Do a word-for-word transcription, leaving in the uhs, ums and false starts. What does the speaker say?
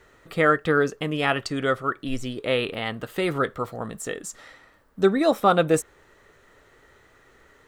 characters and the attitude of her easy A and the favorite performances. The real fun of this